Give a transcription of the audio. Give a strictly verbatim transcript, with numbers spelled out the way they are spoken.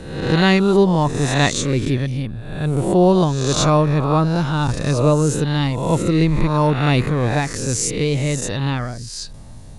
The name of Lamok was actually given him, and before long the child had won the heart as well as the name of the limping old maker of axes, spearheads and arrows.